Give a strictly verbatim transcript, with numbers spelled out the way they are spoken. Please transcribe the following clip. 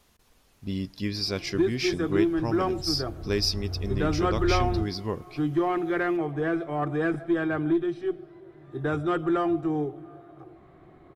Bede gives his attribution great prominence, placing it in it the introduction to his work. To John Garang of the or the S P L M leadership, it does not belong to